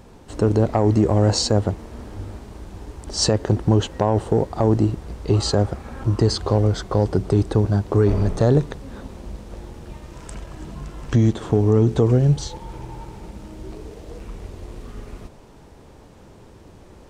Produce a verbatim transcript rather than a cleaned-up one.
After the Audi R S seven, second most powerful Audi A seven. This color is called the Daytona Grey Metallic. Beautiful rotor rims.